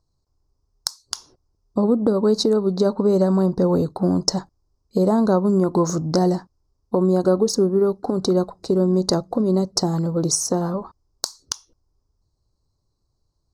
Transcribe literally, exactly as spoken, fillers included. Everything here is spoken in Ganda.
Obudde obw'ekiro bujja kubeeramu empewo ekunta era nga bunnyogovu ddala. Omuyaga gusuubirwa okukuntira ku kilomita kkumi na ttaano buli ssaawa.